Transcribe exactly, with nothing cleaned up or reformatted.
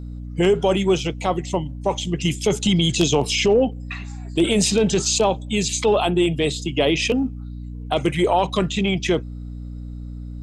Her body was recovered from approximately fifty meters offshore. The incident itself is still under investigation, uh, but we are continuing to